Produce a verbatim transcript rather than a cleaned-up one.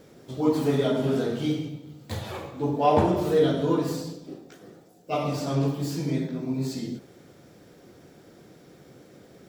outros vereadores aqui, do qual outros vereadores estão pensando no crescimento do município.